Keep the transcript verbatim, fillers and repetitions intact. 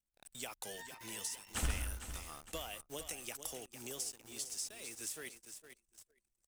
Jakob Nielsen fan. Uh-huh. But one thing Jakob Nielsen used to say, this very, this very, this very